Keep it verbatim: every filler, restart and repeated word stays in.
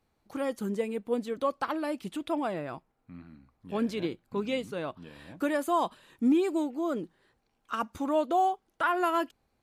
우크라이나 전쟁의 본질도 달러의 기축통화예요. 음, 예. 본질이 거기에 있어요. 음, 예. 그래서 미국은 앞으로도 달러가